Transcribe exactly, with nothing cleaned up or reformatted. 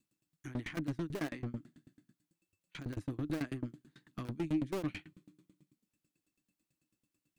يعني حدثه دائم حدثه دائم أو به جرح